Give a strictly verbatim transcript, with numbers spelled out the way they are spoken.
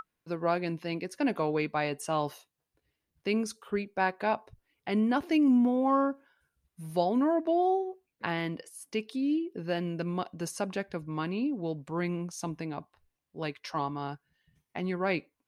the rug and think it's going to go away by itself. Things creep back up, and nothing more vulnerable and sticky than the the subject of money will bring something up like trauma. And you're right,